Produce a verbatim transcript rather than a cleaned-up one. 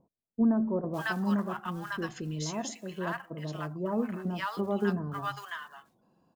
Una corba amb una definició similar és la corba radial d'una corba donada.